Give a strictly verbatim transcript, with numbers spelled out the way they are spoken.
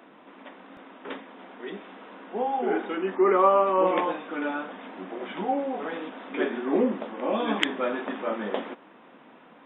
Oui. Oh, c'est Nicolas. Bonjour Nicolas. Bonjour. Oui. Quel long. Ah. Ne sais pas, ne sais pas, mais...